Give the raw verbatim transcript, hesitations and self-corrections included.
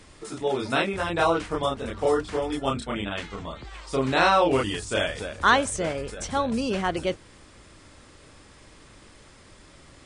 It's as low as ninety-nine dollars per month and Accords for only one hundred twenty-nine dollars per month. So now what do you say? I say, tell me how to get